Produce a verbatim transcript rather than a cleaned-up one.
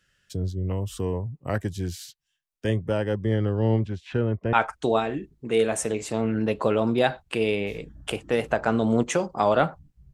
You know, so I could just think back at being in the room, just chilling. Actual de la selección de Colombia que, que esté destacando mucho ahora.